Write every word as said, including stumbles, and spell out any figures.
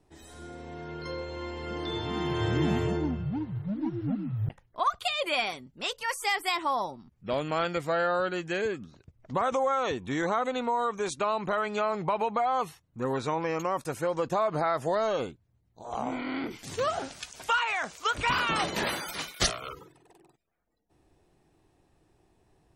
Okay then, make yourselves at home. Don't mind if I already did. By the way, do you have any more of this Dom Perignon bubble bath? There was only enough to fill the tub halfway. Mm. Fire! Look out!